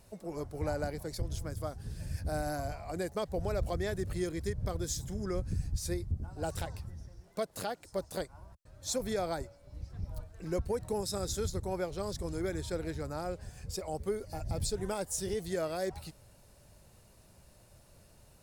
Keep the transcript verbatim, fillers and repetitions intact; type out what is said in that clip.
Pour, pour la, la réfection du chemin de fer. Euh, honnêtement, pour moi, la première des priorités par-dessus tout, là, c'est la traque. Pas de traque, pas de train. Sur Via Rail, le point de consensus, de convergence qu'on a eu à l'échelle régionale, c'est qu'on peut absolument attirer Via Rail puis